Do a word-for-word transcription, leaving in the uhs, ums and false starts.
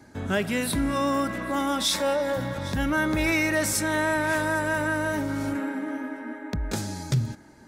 اگه زود باشه به من میرسن